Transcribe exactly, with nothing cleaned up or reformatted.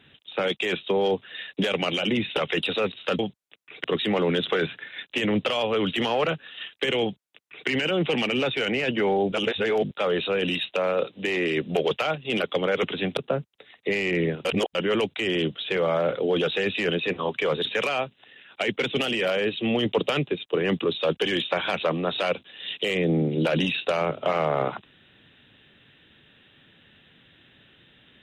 sabe que esto de armar la lista, fechas hasta el próximo lunes, pues tiene un trabajo de última hora, pero primero informar a la ciudadanía. Yo les digo cabeza de lista de Bogotá en la Cámara de Representantes, eh, no salió lo que se va, o ya se decidió en el Senado que va a ser cerrada. Hay personalidades muy importantes, por ejemplo, está el periodista Hassam Nazar en la lista a